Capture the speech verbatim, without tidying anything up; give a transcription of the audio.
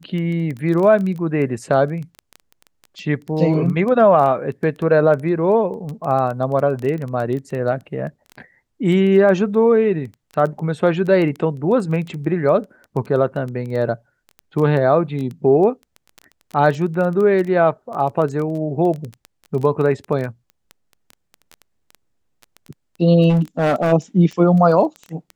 que virou amigo dele, sabe? Tipo, Sim. amigo não, a inspetora, ela virou a namorada dele, o marido, sei lá que é, e ajudou ele, sabe? Começou a ajudar ele. Então, duas mentes brilhosas, porque ela também era surreal de boa, ajudando ele a, a fazer o roubo no Banco da Espanha. Sim, a- a- e foi o maior,